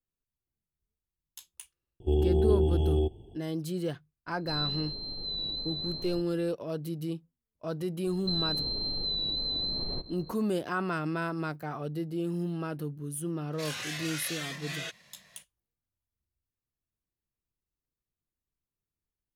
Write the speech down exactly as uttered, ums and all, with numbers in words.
Kedu obodo Naịjirịa a ga-ahụ okwute nwere ọdịdị ọdịdị ihu mmadụ? Nkume a ma ama maka ọdịdị ihu mmadụ bụ Zuma Rock dị nso Abuja.